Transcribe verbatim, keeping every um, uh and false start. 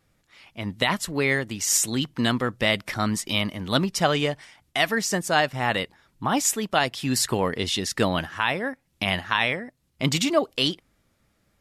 And that's where the Sleep Number bed comes in. And let me tell you, ever since I've had it, my sleep I Q score is just going higher and higher. And did you know eight